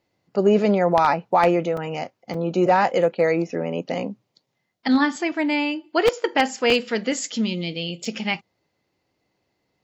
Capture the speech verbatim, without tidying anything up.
believe in your why, why you're doing it. And you do that, it'll carry you through anything. And lastly, Renee, what is the best way for this community to connect?